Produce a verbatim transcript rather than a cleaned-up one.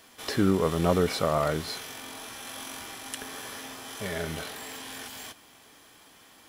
two of another size, and